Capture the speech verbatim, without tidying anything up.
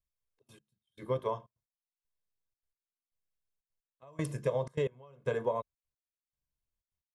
Tu tu sais quoi, toi? Ah oui, t'étais rentré, et moi, on est allé boire un